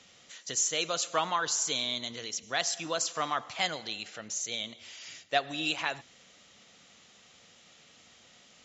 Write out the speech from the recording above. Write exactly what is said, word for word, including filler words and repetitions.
to save us from our sin and to rescue us from our penalty from sin, that we have